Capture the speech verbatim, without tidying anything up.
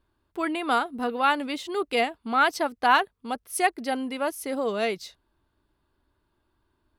पूर्णिमा भगवान विष्णुकेँ माछ अवतार मत्स्यक जन्मदिवस सेहो अछि।